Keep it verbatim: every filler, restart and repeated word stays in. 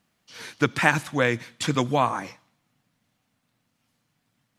the pathway to the why.